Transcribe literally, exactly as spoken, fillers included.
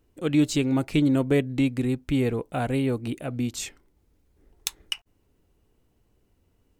Odiechieng' ma kiny nobed digri piero ariyo gi abich